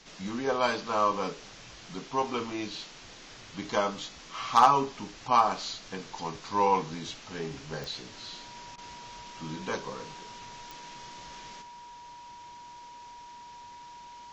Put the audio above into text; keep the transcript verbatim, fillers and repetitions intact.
you realize now that the problem is becomes how to pass and control these paint message to the decorator.